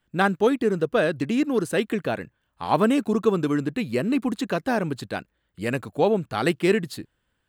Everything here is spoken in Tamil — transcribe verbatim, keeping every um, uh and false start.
நான் போயிட்டு இருந்தப்ப திடீர்னு ஒரு சைக்கிள்காரன் அவனே குறுக்க வந்து விழுந்துட்டு என்னை புடிச்சு கத்த ஆரம்பிச்சுட்டான், எனக்கு கோவம் தலைக்கேறிடுச்சு.